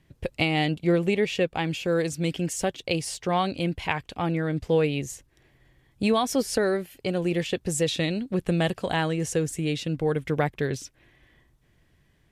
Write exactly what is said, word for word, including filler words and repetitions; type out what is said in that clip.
and your leadership, I'm sure, is making such a strong impact on your employees. You also serve in a leadership position with the Medical Alley Association Board of Directors.